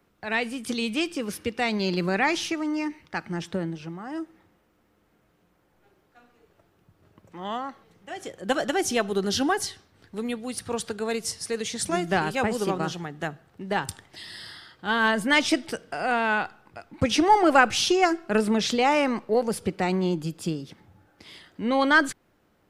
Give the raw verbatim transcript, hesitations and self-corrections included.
Родители и дети, воспитание или выращивание. Так, на что я нажимаю? О. Давайте, давай, давайте я буду нажимать. Вы мне будете просто говорить следующий слайд, да, и я спасибо. буду вам нажимать. Да. Да. А, значит, а, почему мы вообще размышляем о воспитании детей? Ну, надо